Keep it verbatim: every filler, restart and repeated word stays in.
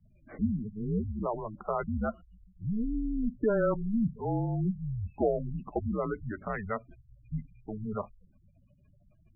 เราหลังคาดีนะแจมโอ้กองเขามีรายละเอียดให้นะตรงนี้นะ